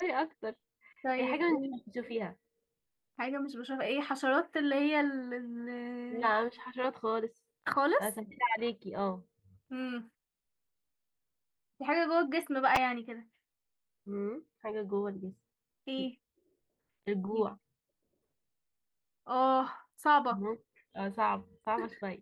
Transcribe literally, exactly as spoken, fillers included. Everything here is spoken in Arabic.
اكتر. هي حاجه طيب من دي مش بتشوفيها. حاجة مش بشوفها، ايه حشرات اللي هي ال... ال... لا مش حشرات خالص. خالص. اسهل عليكي اه. مم. دي حاجة جوه الجسم بقى يعني كده. مم، حاجه جوه الجسم. ايه دي؟ الجوع. اه صعبة. مم. اه صعب، صعبه شويه.